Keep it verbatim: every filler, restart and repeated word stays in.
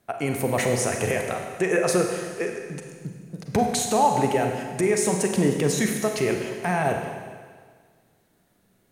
informationssäkerheten. Det, alltså, bokstavligen, det som tekniken syftar till är